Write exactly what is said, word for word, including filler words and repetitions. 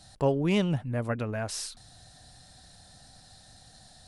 but win nevertheless.